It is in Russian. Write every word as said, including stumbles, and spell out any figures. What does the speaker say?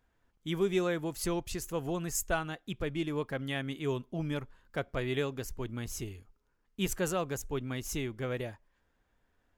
И вывело его все общество вон из стана, и побили его камнями, и он умер, как повелел Господь Моисею. И сказал Господь Моисею, говоря: